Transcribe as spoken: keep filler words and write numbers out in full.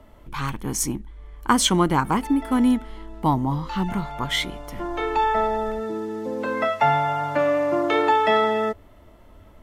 پردازیم. از شما دعوت می‌کنیم با ما همراه باشید.